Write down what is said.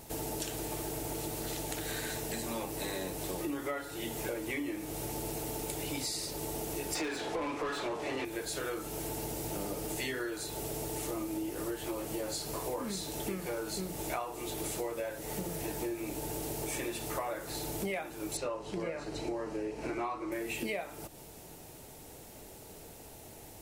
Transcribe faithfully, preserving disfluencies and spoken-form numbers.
In regards to uh, union, he's it's his own personal opinion that sort of uh, veers from the original Yes course, mm-hmm. because mm-hmm. albums before that had been finished products yeah. into themselves, whereas yeah. it's more of a, an amalgamation. Yeah.